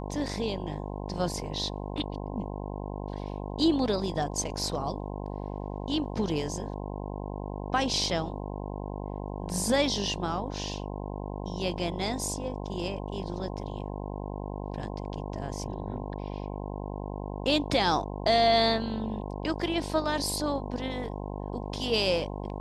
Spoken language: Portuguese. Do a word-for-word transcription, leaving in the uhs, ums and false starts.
terrena de vocês. Imoralidade sexual, impureza, paixão, desejos maus e a ganância, que é idolatria. Pronto, aqui está assim. Então, hum, eu queria falar sobre o que é